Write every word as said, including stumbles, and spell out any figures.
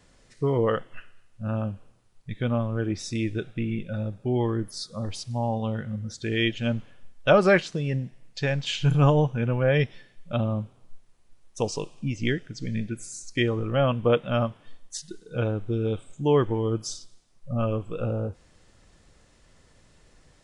Sure. Uh, you can already see that the uh, boards are smaller on the stage, and that was actually intentional in a way. Um, it's also easier because we need to scale it around, but um, it's, uh, the floorboards of uh,